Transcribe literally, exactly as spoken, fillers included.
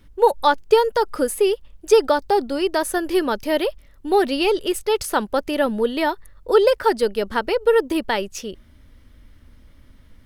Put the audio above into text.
ମୁଁ ଅତ୍ୟନ୍ତ ଖୁସି ଯେ ଗତ ଦୁଇ ଦଶନ୍ଧି ମଧ୍ୟରେ ମୋ ରିୟେଲ୍ ଇଷ୍ଟେଟ୍ ସମ୍ପତ୍ତିର ମୂଲ୍ୟ ଉଲ୍ଲେଖଯୋଗ୍ୟ ଭାବେ ବୃଦ୍ଧି ପାଇଛି।